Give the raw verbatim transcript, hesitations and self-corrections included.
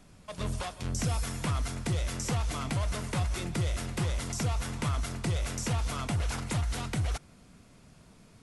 Suck my dick, suck my motherfucking dick, dick, suck my dick, suck my